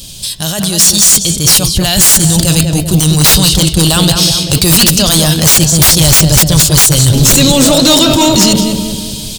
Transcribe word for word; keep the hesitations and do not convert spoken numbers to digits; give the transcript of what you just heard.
Radio six était sur place, et donc avec beaucoup d'émotion et quelques larmes, que Victoria s'est confiée à Sébastien Foissel. C'est mon jour de repos.